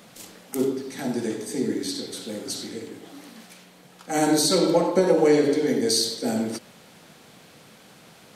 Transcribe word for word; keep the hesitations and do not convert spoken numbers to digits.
good candidate theories to explain this behavior. And so what better way of doing this than